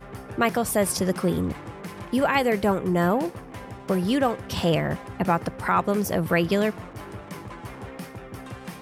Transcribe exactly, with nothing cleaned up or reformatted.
Michael says to the Queen, "You either don't know or you don't care about the problems of regular